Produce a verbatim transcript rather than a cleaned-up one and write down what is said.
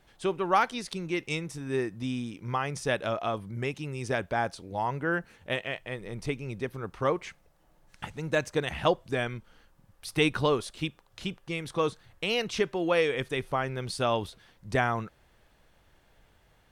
So if the Rockies can get into the the mindset of, of making these at-bats longer and, and, and taking a different approach, I think that's going to help them stay close, keep keep games close, and chip away if they find themselves down